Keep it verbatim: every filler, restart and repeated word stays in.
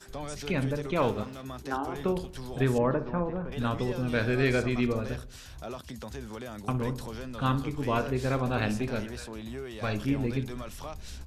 इसके अंदर क्या होगा, ना तो रिवॉर्ड अच्छा होगा, ना तो तुम्हें पैसे देगा, सीधी बात है। हम लोग काम की कोई बात लेकर बंदा हेल्प भी कर भाई की, लेकिन